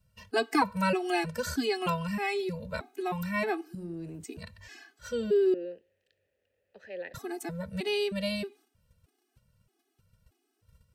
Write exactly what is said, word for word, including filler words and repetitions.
แล้วกลับมาโรงแรมก็คือยังร้องไห้อยู่แบบร้องไห้แบบฮือจริงๆอ่ะคือโอเคหลายคนอาจจะแบบไม่ได้ไม่ได้